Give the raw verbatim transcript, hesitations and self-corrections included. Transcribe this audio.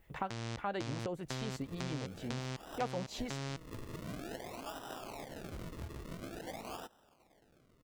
它它的营收是七十一亿美金，要从七十。